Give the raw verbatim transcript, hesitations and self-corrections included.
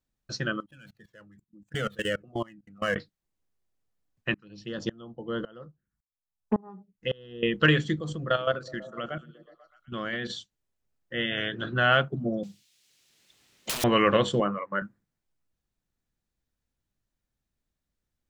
Así en la noche no es que sea muy, muy frío, sería como veintinueve. Entonces sigue haciendo un poco de calor. Ajá. Eh, pero yo estoy acostumbrado a recibir sol acá. No es, eh, no es nada como, como doloroso o anormal.